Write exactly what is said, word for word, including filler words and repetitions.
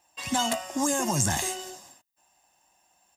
Now, where was I?